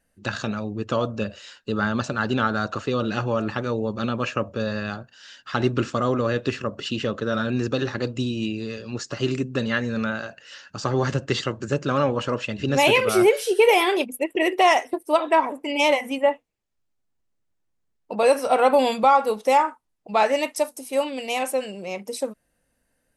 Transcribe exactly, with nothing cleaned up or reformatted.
بتدخن او بتقعد، يبقى مثلا قاعدين على كافيه ولا قهوه ولا حاجه، وابقى انا بشرب آه، حليب بالفراوله وهي بتشرب شيشه وكده. انا بالنسبه لي الحاجات دي مستحيل جدا يعني ان انا اصاحب واحده بتشرب، بالذات لو انا ما بشربش. يعني في ما ناس هي مش بتبقى هتمشي كده يعني، بس افرض انت شفت واحده وحسيت ان هي لذيذه وبدأتوا تقربوا من بعض وبتاع، وبعدين اكتشفت في يوم ان هي مثلا يعني بتشرب